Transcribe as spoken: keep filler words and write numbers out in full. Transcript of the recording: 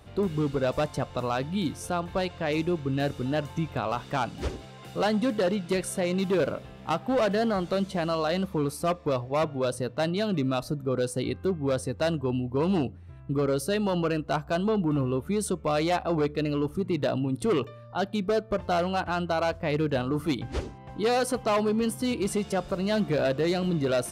Tuh beberapa chapter lagi sampai Kaido benar-benar dikalahkan. Lanjut dari Jack Schneider. Aku ada nonton channel lain full stop bahwa buah setan yang dimaksud Gorosei itu buah setan Gomu Gomu. Gorosei memerintahkan membunuh Luffy supaya awakening Luffy tidak muncul akibat pertarungan antara Kaido dan Luffy. Ya, setahu Mimin sih isi chapternya nggak ada yang menjelaskan